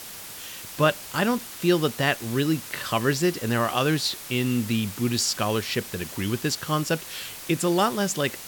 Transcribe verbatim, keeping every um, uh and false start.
But I don't feel that that really covers it, and there are others in the Buddhist scholarship that agree with this concept. It's a lot less like